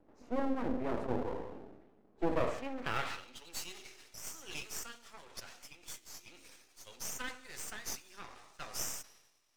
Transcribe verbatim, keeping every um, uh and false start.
千万不要错过，就在兴达城中心四零三号展厅举行，从三月三十一号到